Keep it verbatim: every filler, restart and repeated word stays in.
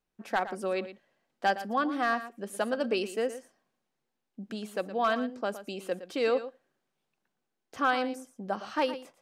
trapezoid, that's one half the sum of the bases, b sub one plus b sub two, times the height